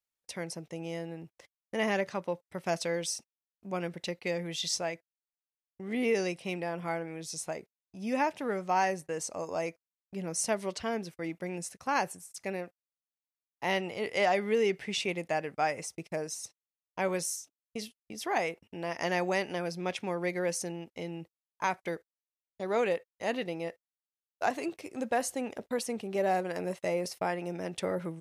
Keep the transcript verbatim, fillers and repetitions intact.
turn something in. And then I had a couple professors, one in particular, who was just like, really came down hard on me, was just like, you have to revise this, like, you know, several times before you bring this to class. It's going to, and it, it, I really appreciated that advice, because I was, he's, he's right. And I, and I went and I was much more rigorous in, in after I wrote it, editing it. I think the best thing a person can get out of an M F A is finding a mentor who